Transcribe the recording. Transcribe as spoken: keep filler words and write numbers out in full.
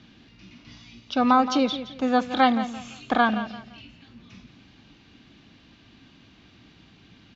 Че молчишь? Ты засранец странный.